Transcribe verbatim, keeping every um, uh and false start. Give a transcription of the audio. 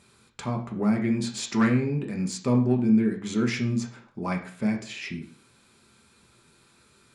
Topped wagons strained and stumbled in their exertions like fat sheep.